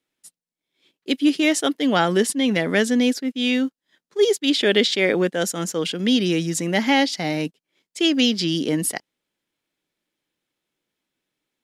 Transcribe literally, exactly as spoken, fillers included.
If you hear something while listening that resonates with you, please be sure to share it with us on social media using the hashtag T B G Insight.